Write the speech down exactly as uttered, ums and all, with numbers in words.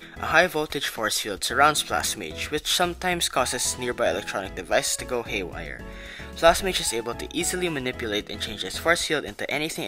A high-voltage force field surrounds Plasmage, which sometimes causes nearby electronic devices to go haywire. Plasmage is able to easily manipulate and change its force field into anything